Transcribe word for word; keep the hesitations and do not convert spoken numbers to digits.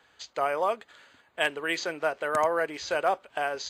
dialogue. And the reason that they're already set up as